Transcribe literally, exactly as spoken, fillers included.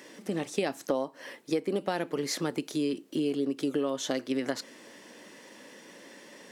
την αρχή αυτό, γιατί είναι πάρα πολύ σημαντική η ελληνική γλώσσα και η διδασκαλία.